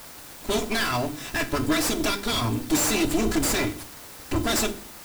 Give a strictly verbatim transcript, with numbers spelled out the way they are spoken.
Quote now at Progressive dot com to see if you could save. Progressive